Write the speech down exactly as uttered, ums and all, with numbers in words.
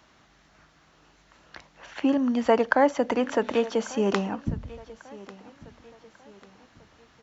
фильм не зарекайся тридцать третья серия